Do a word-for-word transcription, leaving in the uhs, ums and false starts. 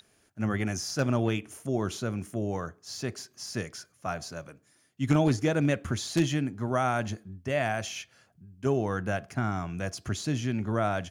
The number again is seven oh eight, four seven four, six six five seven. You can always get them at precision garage dash door dot com. That's precision garage